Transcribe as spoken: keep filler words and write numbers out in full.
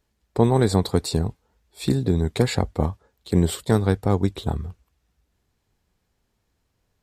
Pendant les entretiens, Field ne cacha pas qu'il ne soutiendrait pas Whitlam.